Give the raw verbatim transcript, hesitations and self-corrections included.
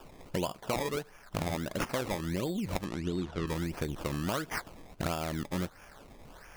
a lot quieter. Um, as far as I know, we haven't really heard anything from March. Um, on a